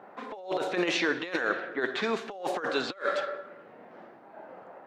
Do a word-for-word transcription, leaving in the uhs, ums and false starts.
full to finish your dinner. You're too full for dessert.